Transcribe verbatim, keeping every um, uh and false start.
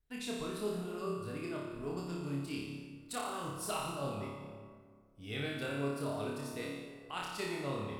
అంతరిక్ష పరిశోధనలో జరిగిన పురోగతుల గురించి చాలా ఉత్సాహంగా ఉంది. ఏమేం జరగవచ్చో ఆలోచిస్తే ఆశ్చర్యంగా ఉంది.